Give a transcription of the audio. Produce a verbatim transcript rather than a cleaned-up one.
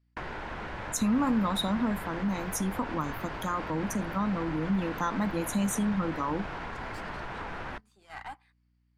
請問我想去粉嶺至福圍佛教保證安老院，要搭乜嘢車先去到？